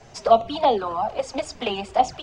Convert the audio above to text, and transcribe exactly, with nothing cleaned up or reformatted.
A penal law is misplaced as